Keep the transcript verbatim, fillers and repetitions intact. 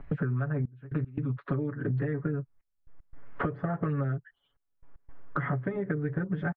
في المنهج بشكل جديد والتطور الإبداعي وكده. فبصراحة كنا حرفيا كانت ذكريات مش أحسن